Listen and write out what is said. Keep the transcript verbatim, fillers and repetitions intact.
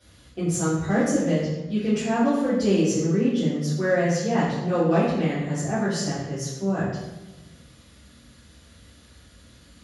In some parts of it you can travel for days in regions where as yet no white man has ever set his foot.